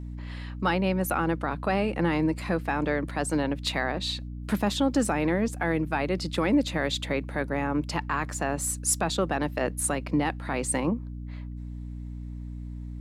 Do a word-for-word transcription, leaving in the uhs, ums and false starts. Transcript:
My name is Anna Brockway, and I am the co-founder and president of Chairish. Professional designers are invited to join the Chairish Trade Program to access special benefits like net pricing,